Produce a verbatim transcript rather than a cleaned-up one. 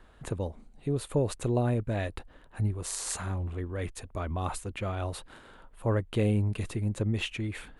Interval. He was forced to lie abed, and he was soundly rated by Master Giles for again getting into mischief.